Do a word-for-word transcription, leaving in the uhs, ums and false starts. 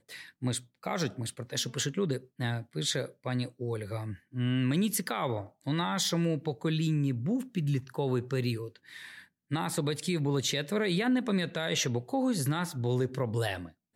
Ми ж кажуть, ми ж про те, що пишуть люди, пише пані Ольга. Мені цікаво, у нашому поколінні був підлітковий період. Нас у батьків було четверо, і я не пам'ятаю, щоб у когось з нас були проблеми.